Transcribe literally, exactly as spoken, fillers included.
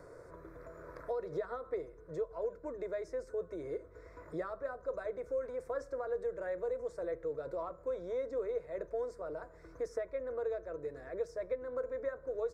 और यहाँ पे जो आउटपुट डिवाइसेस होती है, यहाँ पे आपका बाय डिफॉल्ट ये फर्स्ट वाला जो ड्राइवर है वो सेलेक्ट होगा। तो आपको ये जो है हेडफोन्स वाला ये सेकंड नंबर का कर देना है। अगर सेकंड नंबर पे भी आपको वॉइस